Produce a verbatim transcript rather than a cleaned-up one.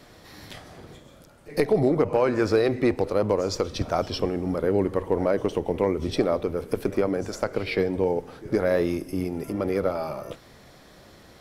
E comunque poi gli esempi potrebbero essere citati, sono innumerevoli, perché ormai questo controllo è vicinato ed effettivamente sta crescendo, direi, in, in maniera